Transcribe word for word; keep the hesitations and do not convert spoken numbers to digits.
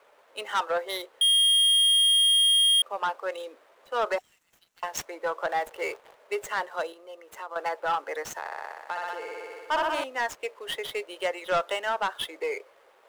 این همراهی کمک کنیم تا به دست پیدا کند که به تنهایی نمیتواند به آن برسد، بلکه برای این است که کوشش دیگری را غنا بخشیده